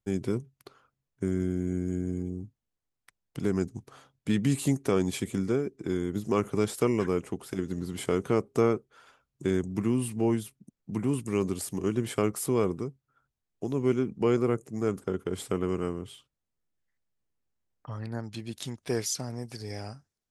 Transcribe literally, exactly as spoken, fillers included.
Neydi? Ee, Bilemedim. B B. King de aynı şekilde e, bizim arkadaşlarla da çok sevdiğimiz bir şarkı. Hatta e, Blues Boys, Blues Brothers mı? Öyle bir şarkısı vardı. Ona böyle bayılarak dinlerdik arkadaşlarla beraber. Aynen, B B. King de efsanedir ya.